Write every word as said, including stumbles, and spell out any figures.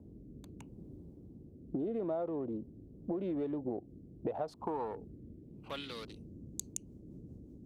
Nyiri marori ɓuri welugo ɓe haskowo follore.